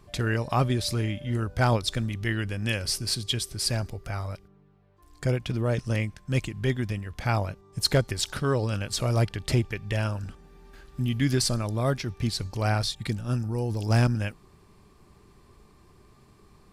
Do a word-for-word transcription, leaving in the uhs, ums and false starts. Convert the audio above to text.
material. Obviously your palette's going to be bigger than this. This is just the sample palette. Cut it to the right length, make it bigger than your palette. It's got this curl in it, so I like to tape it down. When you do this on a larger piece of glass, you can unroll the laminate.